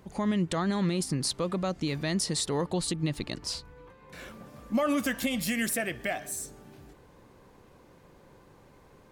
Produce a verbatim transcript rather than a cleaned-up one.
Corpsman Darnell Mason spoke about the event's historical significance. Martin Luther King Junior said it best.